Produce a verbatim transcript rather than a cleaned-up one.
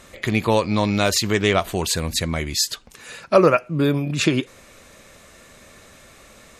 tecnico non si vedeva, forse non si è mai visto. Allora, dicevi,